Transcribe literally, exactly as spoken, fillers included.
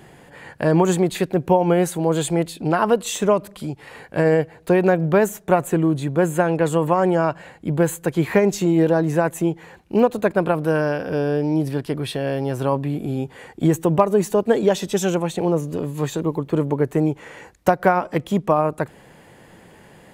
Możesz mieć świetny pomysł, możesz mieć nawet środki, to jednak bez pracy ludzi, bez zaangażowania i bez takiej chęci realizacji, no to tak naprawdę nic wielkiego się nie zrobi i, i jest to bardzo istotne i ja się cieszę, że właśnie u nas w Ośrodku Kultury w Bogatyni taka ekipa, tak